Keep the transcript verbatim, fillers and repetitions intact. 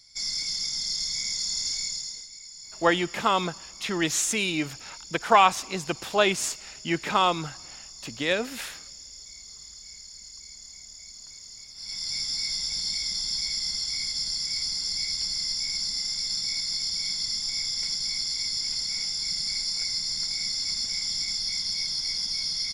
where you come to receive. The cross is the place you come to give.